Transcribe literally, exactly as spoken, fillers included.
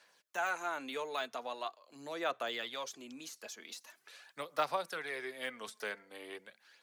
tähän jollain tavalla nojata, ja jos, niin mistä syistä? No tämä kaksituhattaneljäkymmentä ennusteen, niin